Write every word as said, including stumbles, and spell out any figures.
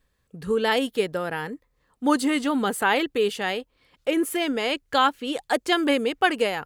دھلائی کے دوران مجھے جو مسائل پیش آئے ان سے میں کافی اچنبھے میں پڑ گیا۔